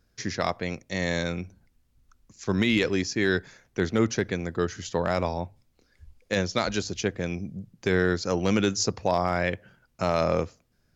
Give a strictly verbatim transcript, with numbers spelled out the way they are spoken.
shopping, and for me at least here, there's no chicken in the grocery store at all. And it's not just a chicken. There's a limited supply of